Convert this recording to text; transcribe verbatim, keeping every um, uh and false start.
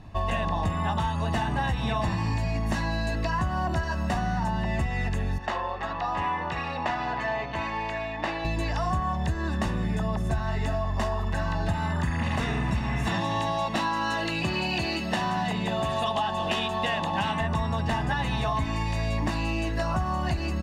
でも卵じゃないよ。いつかまた会える、その時まで君に送るよ、さようなら。そばにいたいよ。そばと言っても食べ物じゃないよ。